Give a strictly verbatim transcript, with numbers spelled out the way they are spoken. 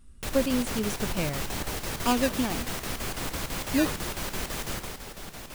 For these he was prepared. August ninth. Look.